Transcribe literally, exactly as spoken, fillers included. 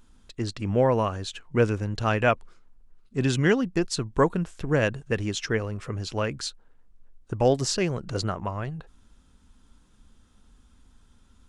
is demoralized rather than tied up. It is merely bits of broken thread that he is trailing from his legs. The bold assailant does not mind.